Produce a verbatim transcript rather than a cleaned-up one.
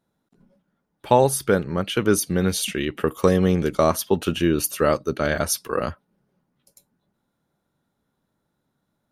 Paul spent much of his ministry proclaiming the gospel to Jews throughout the diaspora.